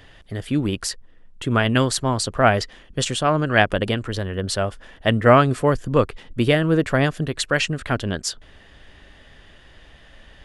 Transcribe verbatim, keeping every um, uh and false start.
In a few weeks, to my no small surprise, Mister Solomon Rapid again presented himself, and drawing forth the book, began with a triumphant expression of countenance.